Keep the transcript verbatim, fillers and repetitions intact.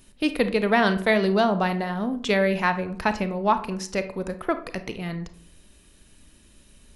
He could get around fairly well by now, Jerry having cut him a walking stick with a crook at the end.